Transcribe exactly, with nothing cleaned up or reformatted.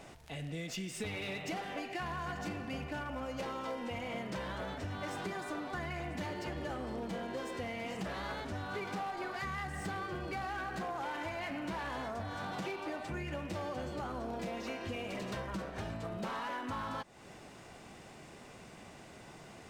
And then she said, just because you become a young man now, there's still some things that you don't understand now. Before you ask some girl for a hand now, keep your freedom for as long as you can now. My mama.